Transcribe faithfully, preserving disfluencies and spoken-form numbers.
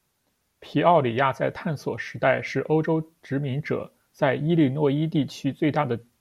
皮奥里亚在探索时代是欧洲殖民者在伊利诺伊地区最大的